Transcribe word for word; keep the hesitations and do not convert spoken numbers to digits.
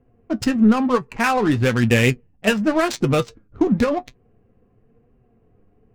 relative number of calories every day as the rest of us who don't